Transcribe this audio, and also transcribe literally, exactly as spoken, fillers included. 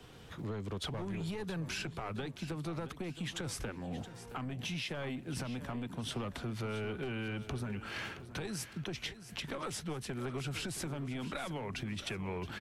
we Wrocławiu. To był jeden przypadek i to w dodatku jakiś czas temu, a my dzisiaj zamykamy konsulat w y, Poznaniu. To jest dość ciekawa sytuacja, dlatego że wszyscy wam biją brawo oczywiście, bo